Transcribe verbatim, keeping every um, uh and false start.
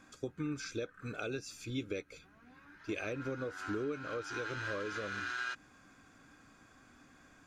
Truppen schleppten alles Vieh weg. Die Einwohner flohen aus ihren Häusern.